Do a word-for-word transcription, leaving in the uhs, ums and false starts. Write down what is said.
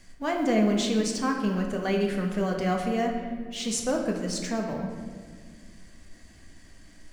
One day when she was talking with a lady from Philadelphia, she spoke of this trouble.